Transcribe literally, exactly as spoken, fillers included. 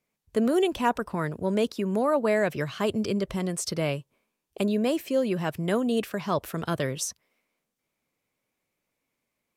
The moon in Capricorn will make you more aware of your heightened independence today, and you may feel you have no need for help from others.